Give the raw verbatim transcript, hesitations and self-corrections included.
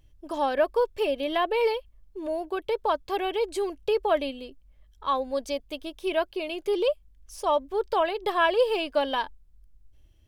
ଘରକୁ ଫେରିଲା ବେଳେ ମୁଁ ଗୋଟେ ପଥରରେ ଝୁଣ୍ଟି ପଡ଼ିଲି, ଆଉ ମୁଁ ଯେତିକି କ୍ଷୀର କିଣିଥିଲି, ସବୁ ତଳେ ଢାଳି ହେଇଗଲା ।